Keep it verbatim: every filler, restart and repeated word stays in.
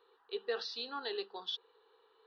e persino nelle console.